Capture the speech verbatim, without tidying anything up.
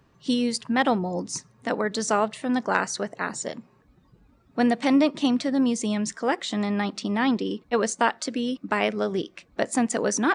He used metal molds that were dissolved from the glass with acid. When the pendant came to the museum's collection in nineteen ninety, it was thought to be by Lalique, but since it was not